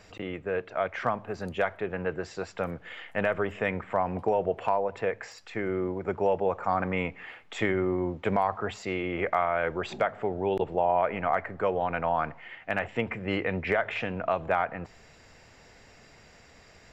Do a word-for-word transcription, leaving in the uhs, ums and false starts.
that uh, Trump has injected into the system, and everything from global politics to the global economy to democracy, uh, respectful rule of law. You know, I could go on and on. And I think the injection of that in